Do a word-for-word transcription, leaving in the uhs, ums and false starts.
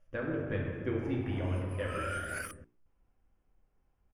That would have been filthy beyond everything.